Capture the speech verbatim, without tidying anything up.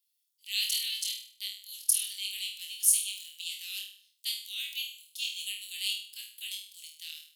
ராஜராஜன் தன் போர் சாதனைகளை பதிவு செய்ய விரும்பியதால் தன் வாழ்வின் முக்கிய நிகழ்வுகளை கற்களில் பொறித்தார்.